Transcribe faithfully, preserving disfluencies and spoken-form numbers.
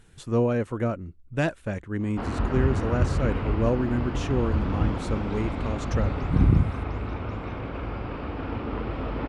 So though I have forgotten, that fact remains as clear as the last sight of a well-remembered shore in the mind of some wave-tossed traveler.